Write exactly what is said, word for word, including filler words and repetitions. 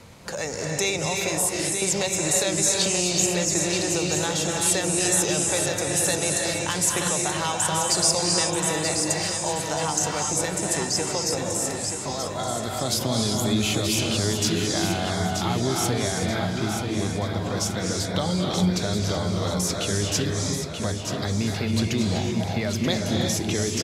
day in office, he's met with the service chiefs, met with leaders of the National Assembly, uh, President of the Senate, and Speaker of the House, and also some members-elect of the House of Representatives. Your thoughts on this? Well, uh, the first one is the issue of security. Uh, I will say I'm happy with what the President has done in terms of uh, security, but I need him to do more. He has met with the security.